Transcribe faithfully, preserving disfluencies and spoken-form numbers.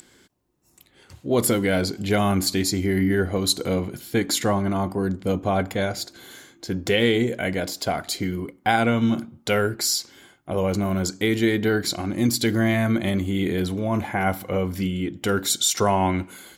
What's up, guys? John Stacy here, your host of Thick, Strong, and Awkward, the podcast. Today, I got to talk to Adam Dirks, otherwise known as A J Dirks on Instagram, and he is one half of the Dirks Strong